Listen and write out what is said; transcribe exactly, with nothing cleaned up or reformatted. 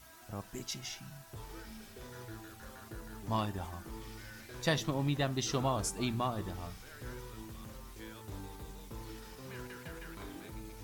را بچشید. مائده ها، چشم امیدم به شماست ای مائده ها.